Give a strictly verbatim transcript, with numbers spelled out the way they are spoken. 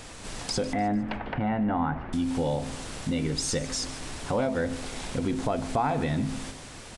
So n cannot equal negative six. However, if we plug five in,